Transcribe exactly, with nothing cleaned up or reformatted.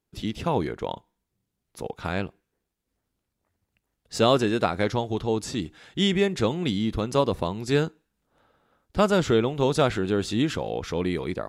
梯跳跃状走开了。小姐姐打开窗户透气，一边整理一团糟的房间。她在水龙头下使劲洗手，手里有一点